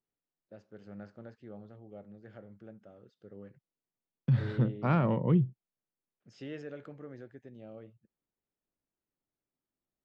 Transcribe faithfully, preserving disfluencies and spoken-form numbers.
Las personas con las que íbamos a jugar nos dejaron plantados, pero bueno. Ah, Eh, ho- hoy. sí, ese era el compromiso que tenía hoy.